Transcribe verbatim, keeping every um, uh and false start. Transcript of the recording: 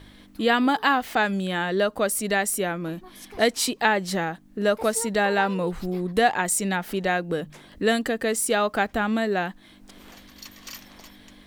Yame afamia le kɔsida sia me. Etsi adza le kɔsida la me ʋu de asi na afi ɖe agbe. Le ŋkeke siawo katã me la,